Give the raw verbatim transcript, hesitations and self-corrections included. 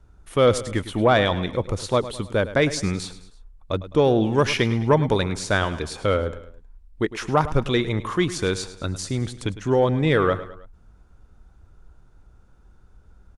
First gives way on the upper slopes of their basins, a dull rushing rumbling sound is heard, which rapidly increases and seems to draw nearer.